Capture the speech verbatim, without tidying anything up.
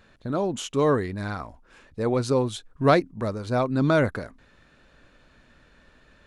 It's an old story now. There was those Wright brothers out in America.